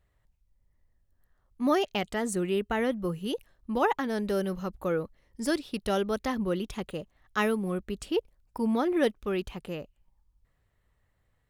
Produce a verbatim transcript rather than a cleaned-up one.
মই এটা জুৰিৰ পাৰত বহি বৰ আনন্দ অনুভৱ কৰোঁ য'ত শীতল বতাহ বলি থাকে আৰু মোৰ পিঠিত কোমল ৰ'দ পৰি থাকে।